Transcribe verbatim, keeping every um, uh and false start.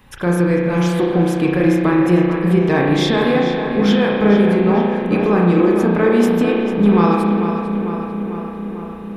Сказывает наш сухумский корреспондент Виталий Шаря, уже проведено и планируется провести немало